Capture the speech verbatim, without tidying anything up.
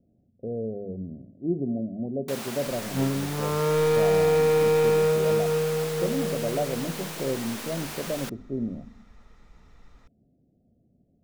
Ε, ήδη μου, μου λέτε αρκετά πράγματα. Αλλά θέλω να καταλάβω μέσα στο Ελληνικό Ανοιχτό Πανεπιστήμιο